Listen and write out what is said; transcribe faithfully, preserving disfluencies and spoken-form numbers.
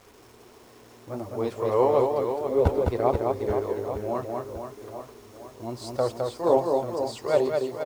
Bueno, wait for all, we'll pick it up, we'll pick it up more. Once it starts to swirl, it's ready.